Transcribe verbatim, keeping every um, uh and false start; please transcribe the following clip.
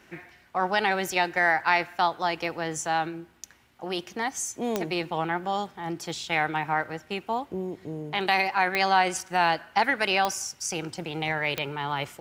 or when I was younger, I felt like it was um, a weakness mm. to be vulnerable and to share my heart with people. Mm-mm. And I, I realized that everybody else seemed to be narrating my life